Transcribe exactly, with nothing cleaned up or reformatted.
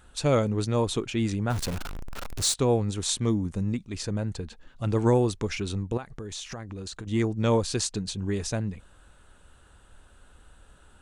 Turn was no such easy matter. The stones were smooth and neatly cemented, and the rose bushes and blackberry stragglers could yield no assistance in reascending.